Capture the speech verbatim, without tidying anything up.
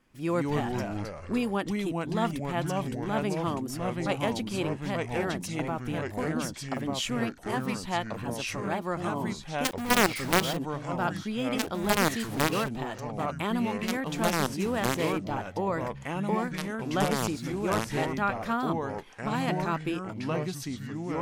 Your, your pet. pet. We want to we keep want loved pets in loving homes loving by homes, educating pet by parents educating about the importance of ensuring every pet has a forever home. Get more information about creating a legacy for your pet at animal care trust u s a dot org or legacy for your pet dot com. Buy a copy of Legacy for Your